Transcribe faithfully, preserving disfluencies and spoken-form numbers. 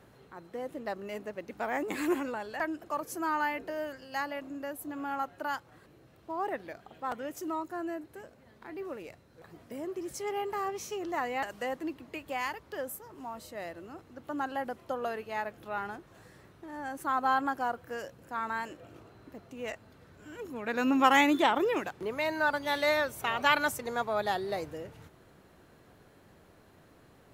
അദ്ദേഹത്തിൻ്റെ അഭിനയത്തെ പറ്റി പറയാൻ ഞാനുള്ളതല്ല. കുറച്ച് നാളായിട്ട് ലാലേട്ടൻ്റെ സിനിമകൾ അത്ര പോരല്ലോ, അപ്പോൾ അത് വെച്ച് നോക്കാൻ നേരത്ത് അടിപൊളിയാണ്. അദ്ദേഹം തിരിച്ചു വരേണ്ട ആവശ്യമില്ല. അദ്ദേഹത്തിന് കിട്ടിയ ക്യാരക്ടേഴ്സ് മോശമായിരുന്നു. ഇതിപ്പോൾ നല്ല ഡെപ്തുള്ള ഒരു ക്യാരക്ടറാണ്. സാധാരണക്കാർക്ക് കാണാൻ പറ്റിയ, കൂടുതലൊന്നും പറയാൻ എനിക്ക് അറിഞ്ഞുകൂടാ. സിനിമ എന്ന് പറഞ്ഞാൽ സാധാരണ സിനിമ പോലെ അല്ല ഇത്.